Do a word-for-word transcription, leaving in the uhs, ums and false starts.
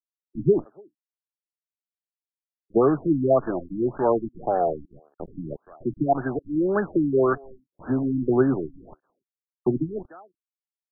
Those who love him, those who are the called of him. This promise is only for genuine believers. But